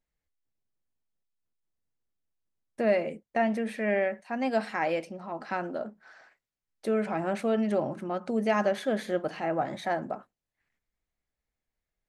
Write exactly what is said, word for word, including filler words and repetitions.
对，但就是它那个海也挺好看的，就是好像说那种什么度假的设施不太完善吧。